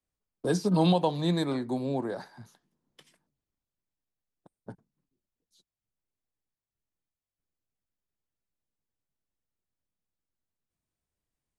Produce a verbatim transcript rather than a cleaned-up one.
تحس ان هم ضامنين الجمهور يعني.